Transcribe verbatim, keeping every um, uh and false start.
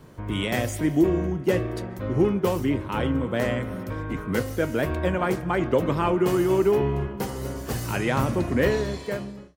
Jäsli budget, Hund och vi heimweg. Ich möchte black and white, my dog, how do you do? Ariato kneken.